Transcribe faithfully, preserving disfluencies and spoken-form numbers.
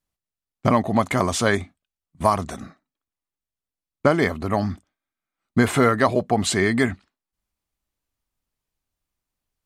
där de kom att kalla sig Varden. Där levde de, med föga hopp om seger,